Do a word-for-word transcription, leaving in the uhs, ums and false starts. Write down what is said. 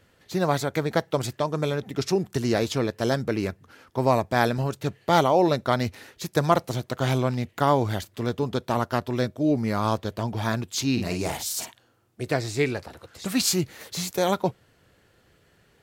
Siinä vaiheessa kävin katsomassa, että onko meillä nyt niin suntti liian isolle, että lämpö liian kovalla päällä. Mä huomasin, että päällä ollenkaan, niin sitten Martta sanoi, että kun hän on niin kauheasti, tulee tuntuu, että alkaa tulleen kuumia aaltoja, että onko hän nyt siinä iässä. Mitä se sillä tarkoitti? No vissi, se sitten alkoi